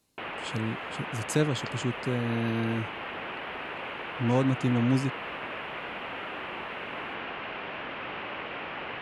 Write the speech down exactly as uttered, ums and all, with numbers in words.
של, של, זה צבע שפשוט אה, מאוד מתאים למוזיקה.